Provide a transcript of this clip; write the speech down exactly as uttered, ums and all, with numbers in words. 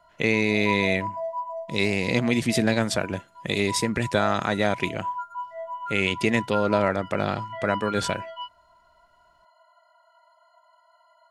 eh, eh, es muy difícil de alcanzarle. Eh, siempre está allá arriba. Eh, tiene todo, la verdad, para, para progresar.